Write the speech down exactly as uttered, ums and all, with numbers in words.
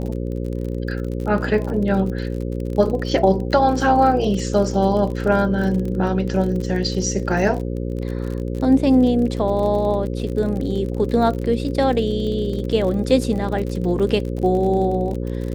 아 그랬군요. 어 혹시 어떤 상황이 있어서 불안한 마음이 들었는지 알 수 있을까요? 선생님, 저 지금 이 고등학교 시절이 이게 언제 지나갈지 모르겠고